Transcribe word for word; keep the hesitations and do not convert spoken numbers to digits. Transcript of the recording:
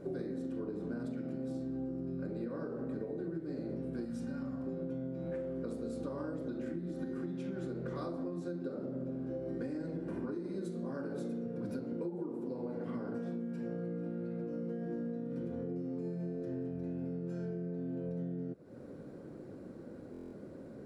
face toward his masterpiece, and the art could only remain face down. As the stars, the trees, the creatures, and cosmos had done, man praised artist with an overflowing heart.